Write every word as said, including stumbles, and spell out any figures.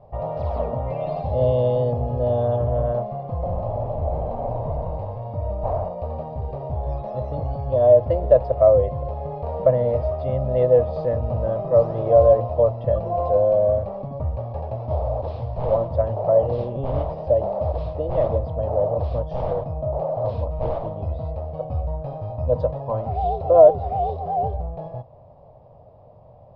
And uh, I think yeah, I think that's about it. Japanese gym leaders and uh, probably other important uh, one-time fighters. I think against my rivals, not sure how much if he used lots of points, but